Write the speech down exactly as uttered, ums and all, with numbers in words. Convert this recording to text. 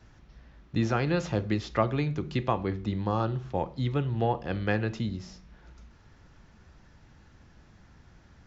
designers have been struggling to keep up with demand for even more amenities